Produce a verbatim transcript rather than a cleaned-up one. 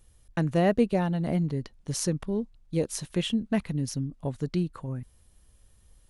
And there began and ended the simple yet sufficient mechanism of the decoy.